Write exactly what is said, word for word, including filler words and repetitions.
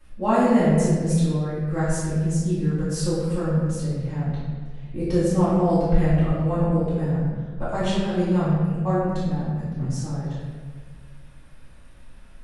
"Why then," said Mister Lorry, grasping his eager but still firm and steady hand, "it does not all depend on one old man, but I shall have a young and ardent man at my side."